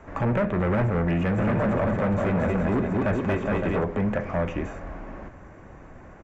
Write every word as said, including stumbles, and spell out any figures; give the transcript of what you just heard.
Compared to the rest of the region, Singapore is often seen as good, as based on developing technologies.